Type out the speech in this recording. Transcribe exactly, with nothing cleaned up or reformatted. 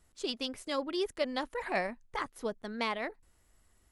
She thinks nobody's good enough for her. That's what's the matter.